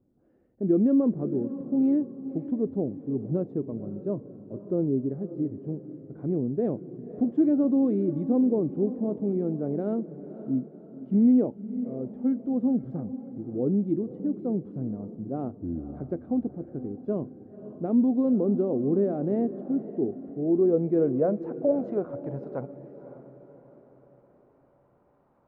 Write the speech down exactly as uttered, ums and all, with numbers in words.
몇몇만 봐도 통일, 국토교통, 그리고 문화체육관광이죠. 어떤 얘기를 할지 대충 감이 오는데요. 북측에서도 이 리선권 조국평화통일위원장이랑 이 김윤혁 어, 철도성 부상, 그리고 원기루 체육성 부상이 나왔습니다. 음. 각자 카운터파트가 되겠죠. 남북은 먼저 올해 안에 철도, 도로 연결을 위한 착공식을 갖기로 했었죠.